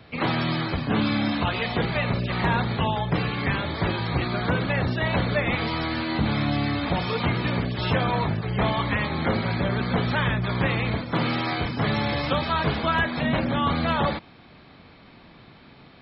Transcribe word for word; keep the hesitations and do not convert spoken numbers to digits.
Are you convinced you have all the answers? Is there a missing link? What will you do to show your anger when there isn't time to think? So much flashing on the